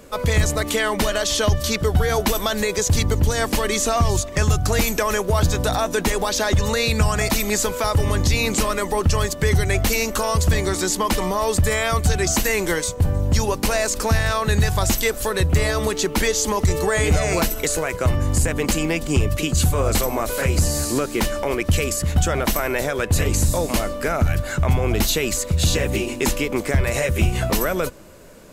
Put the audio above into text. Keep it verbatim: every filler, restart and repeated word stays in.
My pants not caring what I show. Keep it real with my niggas. Keep it playing for these hoes. It look clean, don't it? Washed it the other day. Watch how you lean on it. Eat me some five oh one jeans on it. Roll joints bigger than King Kong's fingers. And smoke them hoes down to they stingers. You a class clown, and if I skip for the damn with your bitch smoking gray. You know what? It's like I'm seventeen again. Peach fuzz on my face. Looking on the case, trying to find a hella taste. Oh my God, I'm on the chase. Chevy, it's getting kinda heavy. Irrelevant.